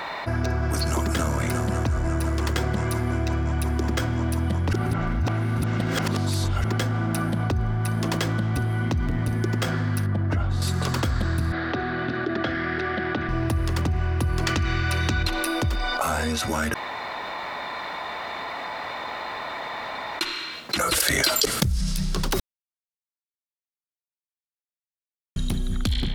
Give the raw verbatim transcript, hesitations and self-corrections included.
with not knowing. Eyes wide. No fear.